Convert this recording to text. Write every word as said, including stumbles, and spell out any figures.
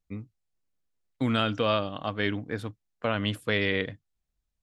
un alto a, a Beirut. Eso para mí fue